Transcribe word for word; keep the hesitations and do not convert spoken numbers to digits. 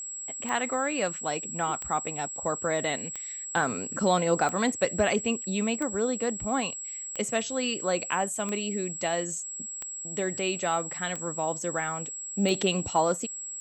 category of like not propping up corporate and um, colonial governments. But but I think you make a really good point, especially like as somebody who does their day job kind of revolves around making policy